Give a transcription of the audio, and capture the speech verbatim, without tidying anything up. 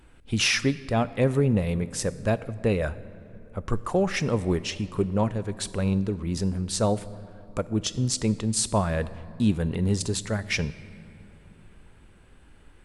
He shrieked out every name except that of Dea, a precaution of which he could not have explained the reason himself, but which instinct inspired even in his distraction.